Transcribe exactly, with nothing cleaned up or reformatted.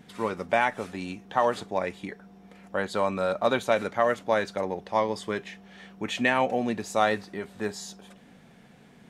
It's really the back of the power supply here. Right, so on the other side of the power supply, it's got a little toggle switch, which now only decides if this